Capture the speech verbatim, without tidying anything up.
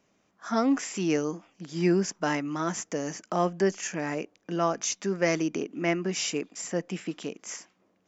Hung Seal used by Masters of the Trade Lodge to validate membership certificates.